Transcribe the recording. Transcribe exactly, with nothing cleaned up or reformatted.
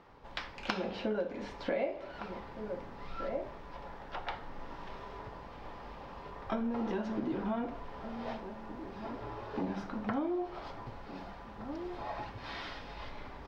Make sure that it's straight. Make sure that it's straight. And then just with your hand, just go down.